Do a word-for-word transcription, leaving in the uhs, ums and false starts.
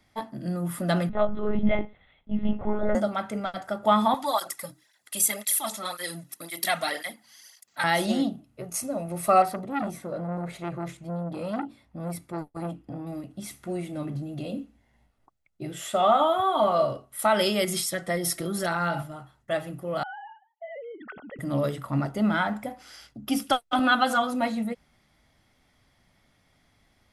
no Fundamental dois, né? E vinculando a matemática com a robótica, porque isso é muito forte lá onde eu, onde eu trabalho, né? Aí Sim. eu disse, não, vou falar sobre isso. Eu não mostrei o rosto de ninguém, não expus, não expus o nome de ninguém. Eu só falei as estratégias que eu usava para vincular a tecnologia com a matemática, o que se tornava as aulas mais divertidas.